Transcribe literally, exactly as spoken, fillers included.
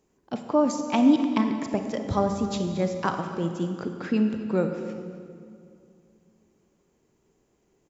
Of course, any unexpected policy changes out of Beijing could crimp growth.